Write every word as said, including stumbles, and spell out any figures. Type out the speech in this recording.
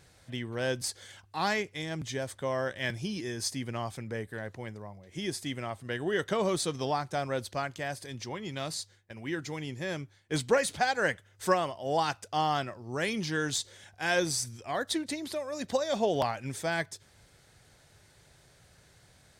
Reds. I am Jeff Carr, and he is Stephen Offenbaker. I pointed the wrong way. He is Stephen Offenbaker. We are co-hosts of the Locked On Reds podcast, and joining us, and we are joining him, is Bryce Patrick from Locked On Rangers, as our two teams don't really play a whole lot. In fact,